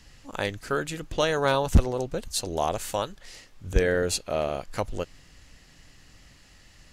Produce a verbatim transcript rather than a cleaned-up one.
I encourage you to play around with it a little bit. It's a lot of fun. There's a couple of